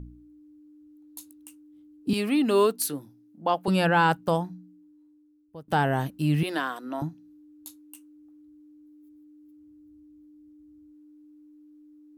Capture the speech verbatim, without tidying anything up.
Iri na otu gbakwunyere atọ pụtara iri na anọ.